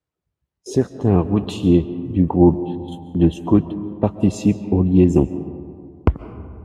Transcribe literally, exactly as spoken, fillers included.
Certains routiers du groupe de scouts participent aux liaisons.